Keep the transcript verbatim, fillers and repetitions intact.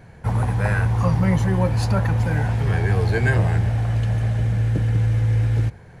Look at that. I was making sure you wasn't stuck up there. I might be able to zoom in on.